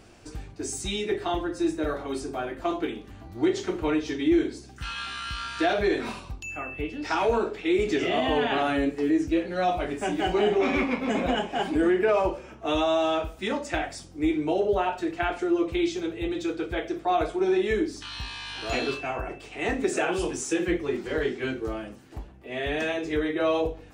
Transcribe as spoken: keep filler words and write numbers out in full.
To see the conferences that are hosted by the company, which component should be used? Devin. Power Pages? Power Pages. Yeah. Uh-oh, Ryan. It is getting rough. I can see you wiggling. Here we go. Uh, field techs need mobile app to capture a location and image of defective products. What do they use? Ryan. Canvas Power App. A Canvas app specifically. Very good, Ryan. And here we go.